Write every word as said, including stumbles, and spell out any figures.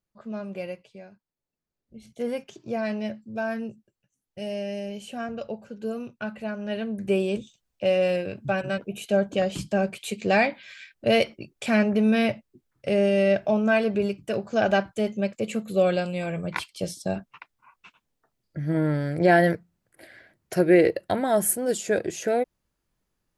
okumam gerekiyor. Üstelik yani ben e, şu anda okuduğum akranlarım değil. E, benden üç dört yaş daha küçükler ve kendimi e, onlarla birlikte okula adapte etmekte çok zorlanıyorum açıkçası. Hmm, yani tabii ama aslında şu şöyle